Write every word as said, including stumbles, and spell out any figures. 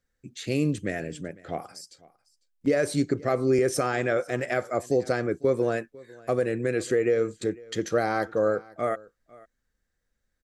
change management cost. Yes, you could probably assign a, an F, a full-time equivalent of an administrative to, to track or, or